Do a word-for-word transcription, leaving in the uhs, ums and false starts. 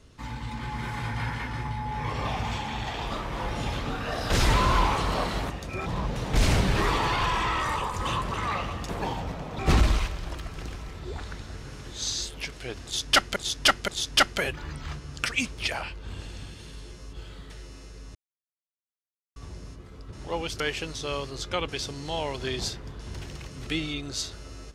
Stupid, stupid, stupid, stupid creature! Railway station, so there's got to be some more of these beings